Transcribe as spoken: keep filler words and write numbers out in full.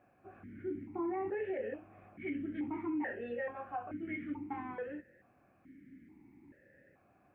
ตอนแรกก็เห็นเห็นคนอื่นเขาทำแบบนี้กันนะคะก็เลยทำตาม